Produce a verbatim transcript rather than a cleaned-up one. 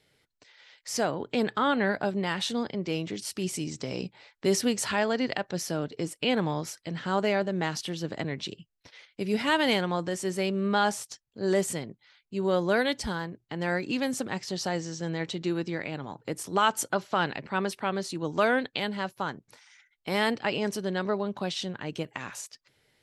So, in honor of National Endangered Species Day, this week's highlighted episode is animals and how they are the masters of energy. If you have an animal, this is a must listen. You will learn a ton, and there are even some exercises in there to do with your animal. It's lots of fun. I promise, promise you will learn and have fun. And I answer the number one question I get asked.